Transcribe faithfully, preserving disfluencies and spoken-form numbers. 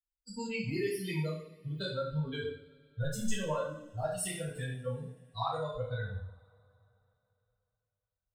ఊరి వీరేశలింగం మృత గ్రంథములు రచించిన వారు రాజశేఖర చరిత్రము ఆరవ ప్రకరణం.